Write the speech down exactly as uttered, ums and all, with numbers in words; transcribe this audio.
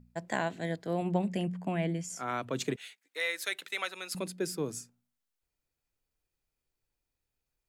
Já tava, já tô há um bom tempo com eles. Ah, pode crer. É, sua equipe tem mais ou menos quantas pessoas?